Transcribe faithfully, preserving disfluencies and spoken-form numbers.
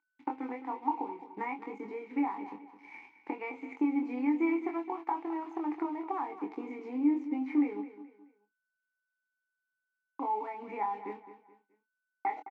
pra aproveitar alguma coisa, né? quinze dias de viagem. Pegar esses quinze dias e aí você vai cortar também o orçamento quilometragem. quinze dias, vinte mil. Ou é inviável?